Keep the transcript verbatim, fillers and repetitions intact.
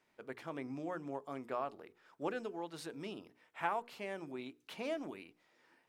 becoming more and more ungodly. What in the world does it mean? How can we, can we